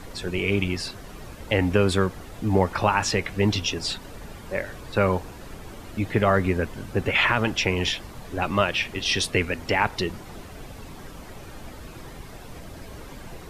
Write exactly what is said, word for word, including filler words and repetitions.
or the eighties, and those are more classic vintages there. So you could argue that that they haven't changed that much. It's just they've adapted.